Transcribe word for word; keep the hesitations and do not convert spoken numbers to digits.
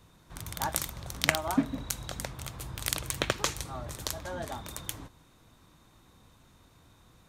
That's Nova. Oh, that other done.